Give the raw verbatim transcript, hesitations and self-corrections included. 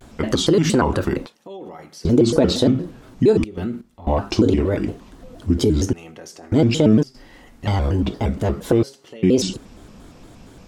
the solution out of it. In this question, you're given a two D array, which is named as dimensions, and at the first place,